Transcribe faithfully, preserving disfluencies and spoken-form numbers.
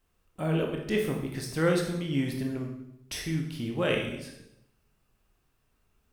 are a little bit different because throws can be used in two key ways.